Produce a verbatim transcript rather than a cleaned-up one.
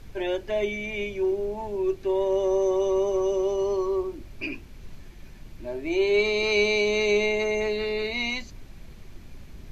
હૃદયુતો નવી